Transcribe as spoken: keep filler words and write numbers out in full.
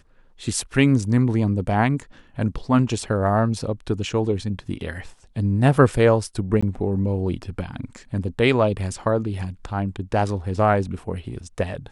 She springs nimbly on the bank and plunges her arms up to the shoulders into the earth, and never fails to bring poor Mowgli to bank, and the daylight has hardly had time to dazzle his eyes before he is dead.